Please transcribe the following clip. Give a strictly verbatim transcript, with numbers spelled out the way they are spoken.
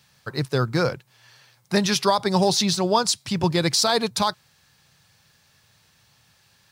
if they're good. Then just dropping a whole season at once, people get excited, talk